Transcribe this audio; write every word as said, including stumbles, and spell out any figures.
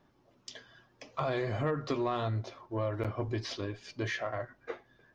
I heard the land where the hobbits live, the Shire.